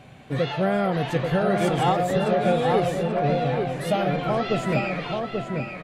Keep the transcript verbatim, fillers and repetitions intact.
It's a crown, it's a curse, it's a curse. Sign of accomplishment.